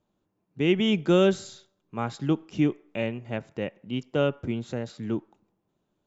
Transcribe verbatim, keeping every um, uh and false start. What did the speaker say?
baby girls must look cute and have that little princess look